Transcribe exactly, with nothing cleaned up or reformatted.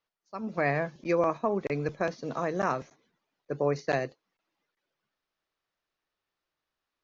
"Somewhere you are holding the person I love," the boy said.